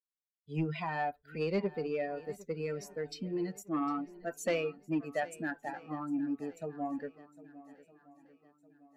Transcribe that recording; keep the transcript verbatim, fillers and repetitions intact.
You have created a video. This video is thirteen minutes long. Let's say maybe that's not that long and maybe it's a longer.